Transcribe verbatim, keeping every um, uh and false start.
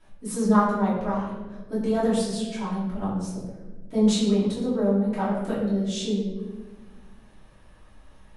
This is not the right bride. Let the other sister try and put on the slipper. Then she went into the room and got her foot into the shoe.